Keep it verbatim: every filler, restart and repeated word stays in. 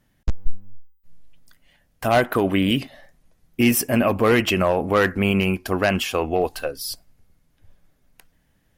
Tarcowie is an Aboriginal word meaning "torrential waters".